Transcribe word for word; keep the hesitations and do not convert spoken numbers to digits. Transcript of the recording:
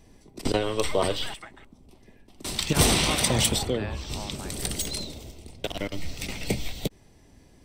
Does anyone have a flash? Yeah, I have a flash, let's go. Oh my goodness. Got him.